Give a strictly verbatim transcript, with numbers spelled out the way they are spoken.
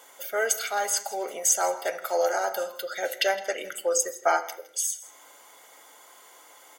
The first high school in southern Colorado to have gender-inclusive bathrooms.